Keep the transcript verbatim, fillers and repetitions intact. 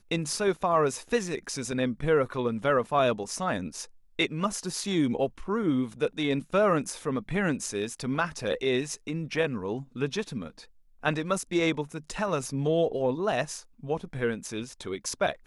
Insofar as physics is an empirical and verifiable science, it must assume or prove that the inference from appearances to matter is, in general, legitimate, and it must be able to tell us more or less what appearances to expect.